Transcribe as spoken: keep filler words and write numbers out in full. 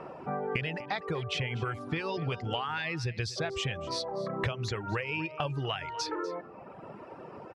In an echo chamber filled with lies and deceptions comes a ray of light.